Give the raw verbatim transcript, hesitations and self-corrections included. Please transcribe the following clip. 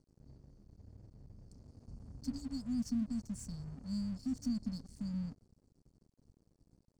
To go about writing a battle scene, you have to look at it from